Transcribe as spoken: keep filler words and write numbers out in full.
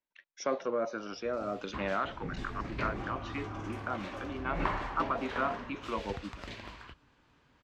Sol trobar-se associada a altres minerals com: escafrita, calcit, lita, metal·lina, apatita i flogopita.